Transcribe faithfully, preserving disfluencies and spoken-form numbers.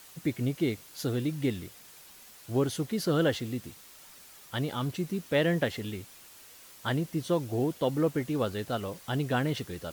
पिकनिकेक, सहलीक गेल्लीं. वर्सुकी सहल आशिल्ली ती. आनी आमची ती पॅरंट आशिल्ली. आनी तिचो घोव तबलो पेटी वाजयतालो आनी गाणे शिकयतालो.